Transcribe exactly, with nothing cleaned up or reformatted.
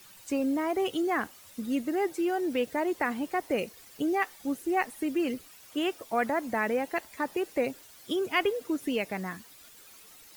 ᱪᱮᱱᱱᱟᱭ ᱨᱮ ᱤᱧᱟᱹᱜ ᱜᱤᱫᱽᱨᱟᱹ ᱡᱤᱭᱚᱱ ᱵᱮᱠᱟᱨᱤ ᱛᱟᱦᱮᱸ ᱠᱟᱛᱮ ᱤᱧᱟᱹᱜ ᱠᱩᱥᱤᱭᱟᱜ ᱥᱤᱵᱤᱞ ᱠᱮᱠ ᱚᱨᱰᱟᱨ ᱫᱟᱲᱮ ᱟᱠᱟᱫ ᱠᱷᱟᱹᱛᱤᱨ ᱛᱮ ᱤᱧ ᱟᱹᱰᱤᱧ ᱠᱩᱥᱤ ᱟᱠᱟᱱᱟ ᱾